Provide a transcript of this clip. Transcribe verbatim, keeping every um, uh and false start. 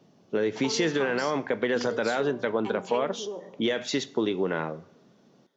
L'edifici és d'una nau amb capelles laterals entre contraforts i absis poligonal.